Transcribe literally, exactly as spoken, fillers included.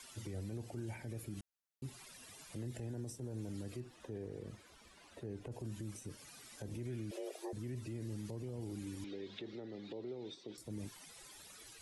وبيعملوا كل حاجة في البيت. ان انت هنا مثلا لما جيت تاكل بيتزا هتجيب ال... هتجيب الدقيق من بره والجبنة من بره والصلصة من